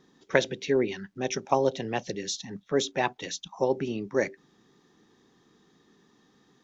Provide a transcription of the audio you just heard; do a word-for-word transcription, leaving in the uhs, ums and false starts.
Presbyterian, Metropolitan Methodist, and First Baptist, all being brick.